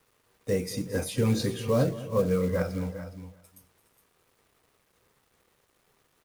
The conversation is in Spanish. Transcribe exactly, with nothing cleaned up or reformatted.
de excitación sexual o de orgasmo.